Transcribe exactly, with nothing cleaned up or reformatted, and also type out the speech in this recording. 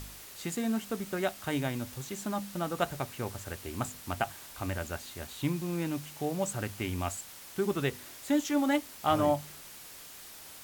市勢の人々や海外の都市スナップなどが高く評価されています。またカメラ雑誌や新聞への寄稿もされています。ということで先週もねあの、はい